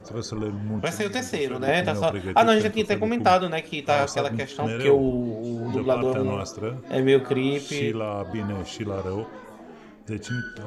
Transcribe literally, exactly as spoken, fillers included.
Vai ser, vai ser o terceiro, né? Tá só... Ah, não, a gente já tinha até comentado, né? Que tá aquela questão que o, o dublador é meio creepy.